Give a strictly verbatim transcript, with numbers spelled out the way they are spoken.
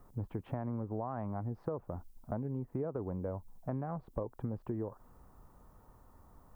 Mister Channing was lying on his sofa, underneath the other window, and now spoke to Mister York.